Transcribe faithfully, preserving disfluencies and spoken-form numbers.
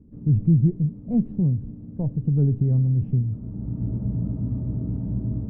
which gives you an excellent profitability on the machine.